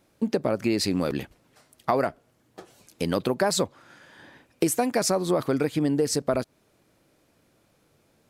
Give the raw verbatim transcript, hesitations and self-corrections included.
para adquirir ese inmueble. Ahora, en otro caso, están casados bajo el régimen de separación.